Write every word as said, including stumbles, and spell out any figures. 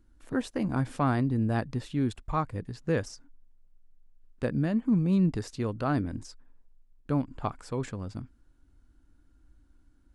First thing I find in that disused pocket is this, that men who mean to steal diamonds don't talk socialism.